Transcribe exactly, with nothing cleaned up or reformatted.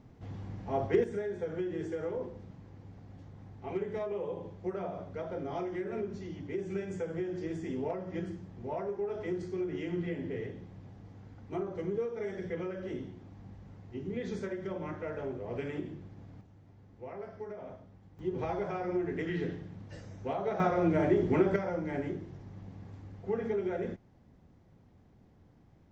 ఆ base line survey చేశారో, అమెరికాలో కూడా గత నాలుగేళ్ల నుంచి ఈ బేస్ లైన్ సర్వేలు చేసి వాళ్ళు తెలుసు వాళ్ళు కూడా తెలుసుకున్నది ఏమిటి అంటే, మన తొమ్మిదవ తరగతి పిల్లలకి ఇంగ్లీష్ సరిగ్గా మాట్లాడడం రాదని, వాళ్ళకు కూడా ఈ భాగహారం అంటే డివిజన్, భాగహారం కానీ గుణకారం కానీ కూడికలు కానీ